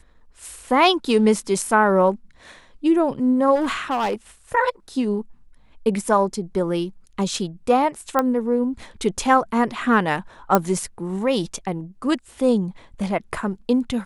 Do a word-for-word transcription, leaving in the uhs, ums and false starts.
Thank you, Mister Sorrel. You don't know how I thank you, exulted Billy, as she danced from the room to tell Aunt Hannah of this great and good thing that had come into